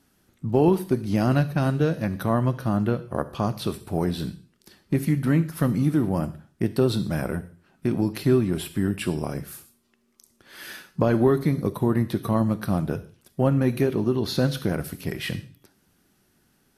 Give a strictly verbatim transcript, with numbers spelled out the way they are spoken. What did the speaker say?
Both the Jnana-kanda and Karma-kanda are pots of poison. If you drink from either one, it doesn't matter. It will kill your spiritual life. By working according to Karma-kanda, one may get a little sense gratification.